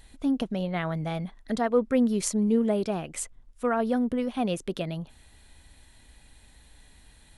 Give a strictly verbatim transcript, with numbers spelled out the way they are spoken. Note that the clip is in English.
Think of me now and then, and I will bring you some new-laid eggs, for our young blue hen is beginning.